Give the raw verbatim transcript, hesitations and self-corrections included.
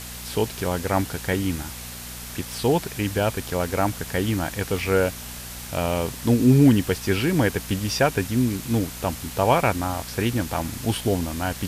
пятьсот килограмм кокаина. пятьсот, ребята, килограмм кокаина. Это же, э, ну, уму непостижимо. Это пятьдесят один, ну, там, товара на, в среднем, там, условно, на